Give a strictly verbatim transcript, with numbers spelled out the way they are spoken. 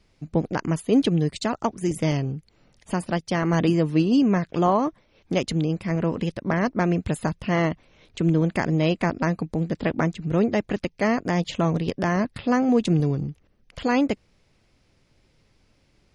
ពងដាក់ម៉ាស៊ីនជំនួយខ្យល់អុកស៊ីហ្សែនសាស្ត្រាចារ្យ Maria V. Maclaw អ្នកជំនាញខាងโรគរាតត្បាតបានមានប្រសាសន៍ថាចំនួនករណីកើតឡើងកំពុងតែត្រូវបានជំរុញដោយព្រឹត្តិការណ៍ដែលឆ្លងរាលដាលខ្លាំងមួយចំនួនថ្លែងតែ